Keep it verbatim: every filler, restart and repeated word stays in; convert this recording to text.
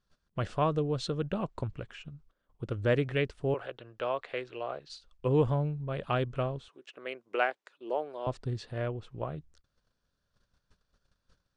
My father was of a dark complexion, with a very great forehead and dark hazel eyes, o'erhung by eyebrows which remained black long after his hair was white.